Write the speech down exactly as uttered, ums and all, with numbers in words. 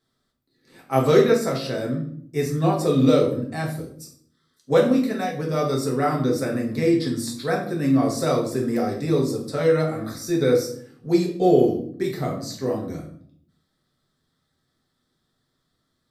Avodas Hashem is not a lone effort. When we connect with others around us and engage in strengthening ourselves in the ideals of Torah and Chassidus, we all become stronger.